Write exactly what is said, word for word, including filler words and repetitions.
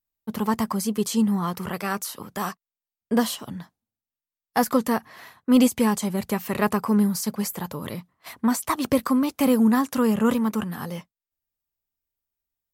L'ho trovata così vicino ad un ragazzo, da... da Sean. Ascolta, mi dispiace averti afferrata come un sequestratore, ma stavi per commettere un altro errore madornale.